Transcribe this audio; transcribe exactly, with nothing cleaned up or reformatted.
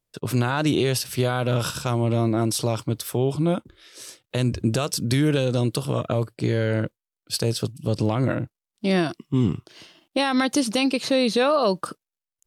of na die eerste verjaardag gaan we dan aan de slag met de volgende. En dat duurde dan toch wel elke keer steeds wat, wat langer. Ja. Hmm. Ja, maar het is denk ik sowieso ook